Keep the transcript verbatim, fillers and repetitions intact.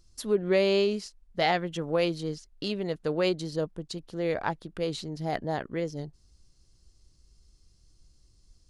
This would raise the average of wages, even if the wages of particular occupations had not risen.